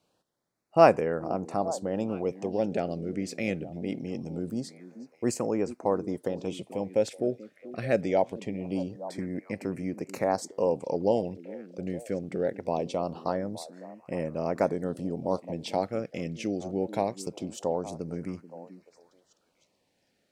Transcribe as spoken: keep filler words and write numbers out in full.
Hi there, I'm Thomas Manning with the Rundown on Movies and Meet Me in the Movies. Recently, as a part of the Fantasia Film Festival, I had the opportunity to interview the cast of Alone, the new film directed by John Hyams, and uh, I got to interview Mark Menchaca and Jules Wilcox, the two stars of the movie.